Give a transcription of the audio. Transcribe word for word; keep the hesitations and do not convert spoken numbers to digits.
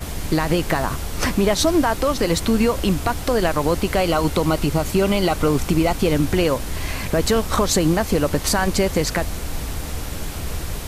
La década. Mira, son datos del estudio Impacto de la robótica y la automatización en la productividad y el empleo. Lo ha hecho José Ignacio López Sánchez, es